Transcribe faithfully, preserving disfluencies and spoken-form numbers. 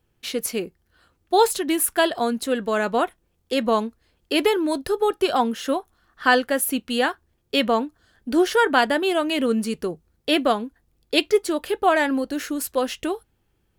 এসেছে পোস্টডিসকাল অঞ্চল বরাবর এবং এদের মধ্যবর্তী অংশ হালকা সিপিয়া এবং ধূসর বাদামী রঙে রঞ্জিত এবং একটি চোখে পড়ার মতো সুস্পষ্ট।